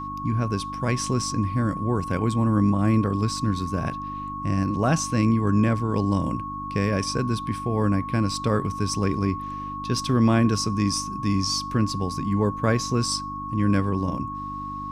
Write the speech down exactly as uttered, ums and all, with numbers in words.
You have this priceless inherent worth. I always want to remind our listeners of that. And last thing, you are never alone. Okay, I said this before, and I kind of start with this lately, just to remind us of these, these principles, that you are priceless and you're never alone.